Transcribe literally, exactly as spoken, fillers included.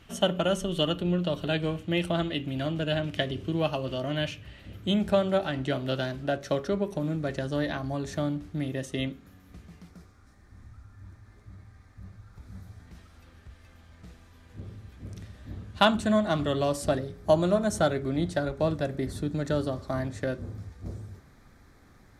سرپرست وزارت امور داخله گفت می‌خواهم اطمینان بدهم که علیپور و هوادارانش این کار را انجام دادند. در چارچوب قانون به جزای اعمالشان می‌رسیم. همچنان امرالله صالح: عاملان سرنگونی چرخبال در بهسود مجازات خواهند شد.